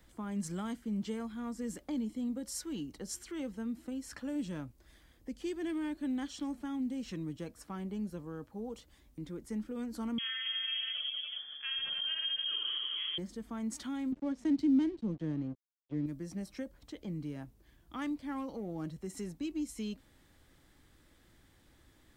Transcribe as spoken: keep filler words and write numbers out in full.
finds life in jailhouses anything but sweet as three of them face closure. The Cuban-American National Foundation rejects findings of a report into its influence on a minister finds time for a sentimental journey during a business trip to India. I'm Carol Orr and this is B B C